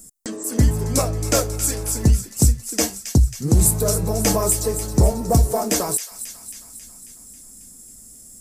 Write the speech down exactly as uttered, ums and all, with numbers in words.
Mister Bombastic, bomba fantastic.